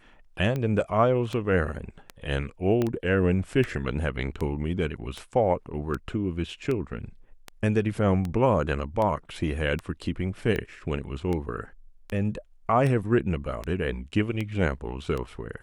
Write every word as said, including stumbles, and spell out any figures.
and in the Isles of Arran, an old Arran fisherman having told me that it was fought over two of his children, and that he found blood in a box he had for keeping fish when it was over, and I have written about it and given examples elsewhere.